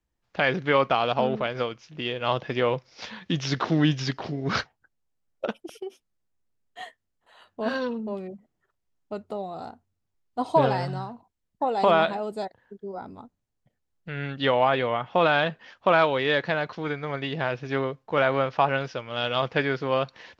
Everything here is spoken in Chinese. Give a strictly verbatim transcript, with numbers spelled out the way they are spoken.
他也是被我打得毫无还手之力，然后他就一直哭一直哭。我我我懂了。那后来呢？后来你们还有再出去玩吗？嗯，有啊有啊。后来后来我爷爷看他哭的那么厉害，他就过来问发生什么了，然后他就说